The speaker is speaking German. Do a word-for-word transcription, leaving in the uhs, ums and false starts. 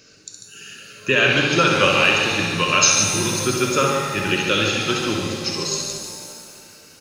Der Ermittler überreichte dem überraschten Wohnungsbesitzer den richterlichen Durchsuchungsbeschluss.